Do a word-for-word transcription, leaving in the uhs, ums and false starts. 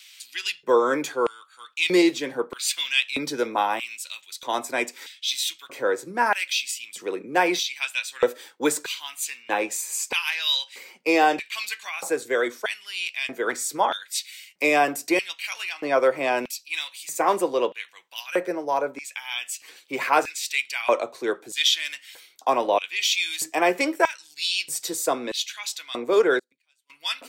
really burned her, her image and her persona into the minds of Wisconsinites. She's super charismatic. She seems really nice. She has that sort of Wisconsin nice style, and it comes across as very friendly and very smart. And Daniel Kelly, on the other hand, you know, he sounds a little bit robotic in a lot of these ads. He hasn't staked out a clear position on a lot of issues, and I think that leads to some mistrust among voters, because when one